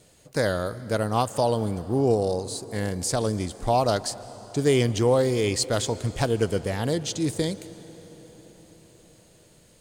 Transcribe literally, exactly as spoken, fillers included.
there that are not following the rules and selling these products, do they enjoy a special competitive advantage, do you think?